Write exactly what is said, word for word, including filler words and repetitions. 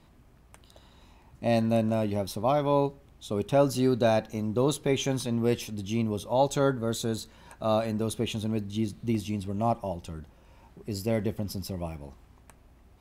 And then uh, you have survival. So it tells you that in those patients in which the gene was altered versus uh, in those patients in which these genes were not altered, is there a difference in survival?